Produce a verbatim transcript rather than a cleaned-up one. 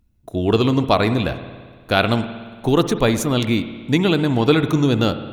കൂടുതലൊന്നും പറയുന്നില്ല, കാരണം കുറച്ച് പൈസ നൽകി നിങ്ങൾ എന്നെ മുതലെടുക്കുന്നുവെന്ന്